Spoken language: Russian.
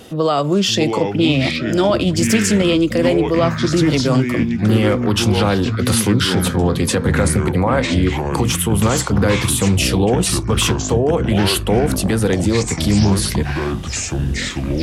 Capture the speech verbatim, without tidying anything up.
была выше и крупнее, но и действительно я никогда не была худым ребенком. Мне очень жаль это слышать, вот, я тебя прекрасно понимаю, и хочется узнать, когда это все началось, вообще кто или что в тебе зародило такие мысли.